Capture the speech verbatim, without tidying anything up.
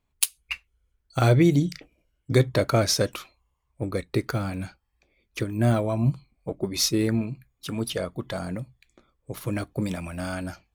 Abiri gattako asatu ogatteko ana, kyonna awamu okubiseemu kimu kyakutaano ofuna kkumi na munaana.